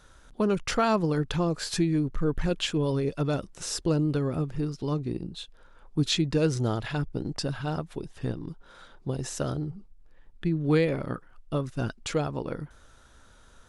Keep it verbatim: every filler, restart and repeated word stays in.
When a traveler talks to you perpetually about the splendor of his luggage, which he does not happen to have with him, my son, beware of that traveler.